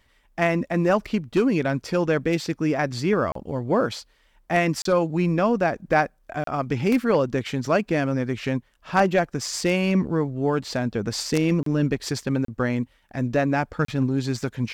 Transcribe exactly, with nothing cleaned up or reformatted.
And, and they'll keep doing it until they're basically at zero or worse. And so we know that that uh, behavioral addictions like gambling addiction hijack the same reward center, the same limbic system in the brain, and then that person loses the control